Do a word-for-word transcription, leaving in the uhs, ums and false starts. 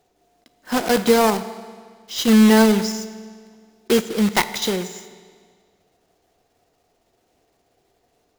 Her odor, she knows, is infectious.